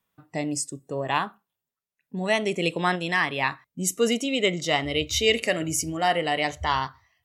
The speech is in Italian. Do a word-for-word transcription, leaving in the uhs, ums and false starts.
tennis tuttora, muovendo i telecomandi in aria. Dispositivi del genere cercano di simulare la realtà,